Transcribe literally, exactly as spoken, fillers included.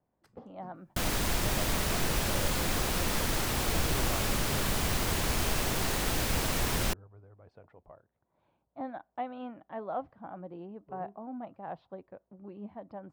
P M over there by Central Park. And I mean, I love comedy, but mm-hmm. oh my gosh, like we had done